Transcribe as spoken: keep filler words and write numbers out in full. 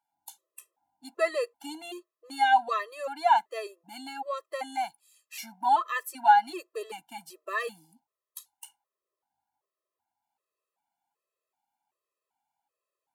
Ìpele kìíní ni a wà ní orí àtẹ ìgbéléwọ́ tẹ́lẹ̀, ṣùgbọ́n a ti wà ní ìpele kejì báyìí.